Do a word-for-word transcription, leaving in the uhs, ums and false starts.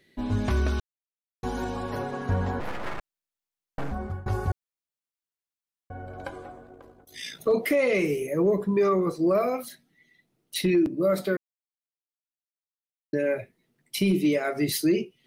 Okay, I welcome you all with love to Lost Art uh, T V, obviously.